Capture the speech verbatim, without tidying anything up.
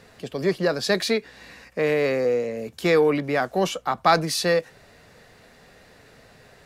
και στο δύο χιλιάδες έξι ε, και ο Ολυμπιακός απάντησε